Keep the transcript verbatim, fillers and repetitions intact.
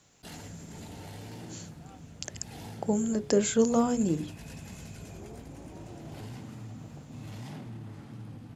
комната желаний